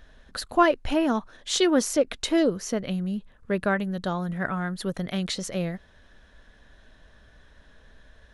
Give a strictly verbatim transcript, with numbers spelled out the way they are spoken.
"Quite pale. She was sick too," said Amy, regarding the doll in her arms with an anxious air.